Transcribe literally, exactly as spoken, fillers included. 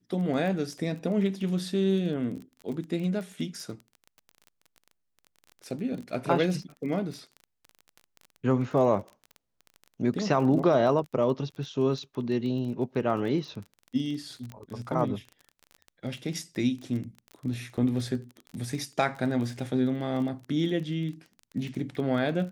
Criptomoedas tem até um jeito de você obter renda fixa, sabia? Através Acho das que criptomoedas? já ouvi falar. Meio que Tem um- se aluga ela para outras pessoas poderem operar, não é isso? Isso, Bancada. exatamente. Eu acho que é staking. Quando, quando você, você estaca, né? Você tá fazendo uma, uma pilha de, de criptomoeda